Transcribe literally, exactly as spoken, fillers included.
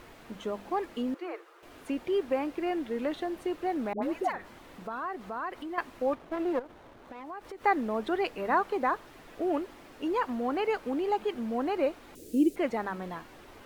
ᱡᱚᱠᱷᱚᱱ ᱤᱧᱨᱮᱱ city bank ᱨᱮᱱ ᱨᱤᱞᱮᱥᱚᱱᱥᱤᱯ ᱨᱮᱱ ᱢᱮᱱᱮᱡᱟᱨ ᱵᱟᱨ ᱵᱟᱨ ᱤᱧᱟᱹᱜ ᱯᱳᱨᱴᱯᱷᱳᱞᱤᱭᱳ ᱯᱟᱣᱟᱨ ᱪᱮᱛᱟᱱ ᱱᱚᱡᱚᱨᱮ ᱮᱲᱟᱣ ᱠᱮᱫᱟ ᱩᱱ ᱤᱧᱟᱹᱜ ᱢᱚᱱᱮᱨᱮ ᱩᱱᱤ ᱞᱟᱹᱜᱤᱫ ᱢᱚᱱᱮᱨᱮ ᱦᱤᱨᱠᱟᱹ ᱡᱟᱱᱟᱢ ᱮᱱᱟ ᱾